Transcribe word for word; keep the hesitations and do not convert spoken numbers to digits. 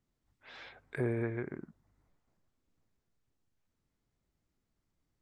Ee,